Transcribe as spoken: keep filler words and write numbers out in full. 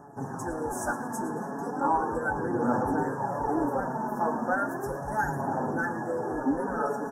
to something to get all the minerals. From birth to death, ninety days of minerals.